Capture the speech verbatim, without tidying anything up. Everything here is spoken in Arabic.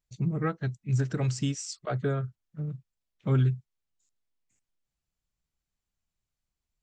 في مرة كانت نزلت رمسيس وبعد كده. آه، قول لي.